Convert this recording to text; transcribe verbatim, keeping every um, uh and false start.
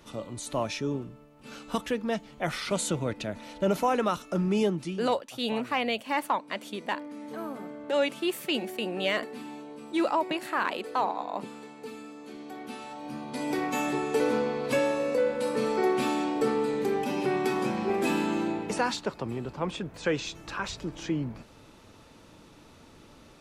an stáisiún. Thugtraigh me ar siosahúirtar lena fáileach a míon dí. Lộทิ้งภายในแค่สองอาทิตย์อะโดยที่สิ่งสิ่งเนี้ยอยู่เอาไปขายต่อIs eisteach am dhéanamh tam sin tréis taistil tríd